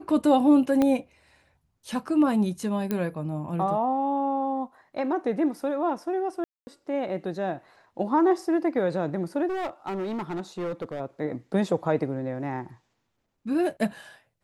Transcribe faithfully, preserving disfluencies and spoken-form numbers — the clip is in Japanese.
ことは本当にひゃくまいにいちまいぐらいかな、あると。ああ、え、待って、でもそれは、それはそれとして、えっと、じゃあ、お話しするときは、じゃあ、でもそれでは、あの、今話しようとかって文章書いてくるんだよね。ぶえ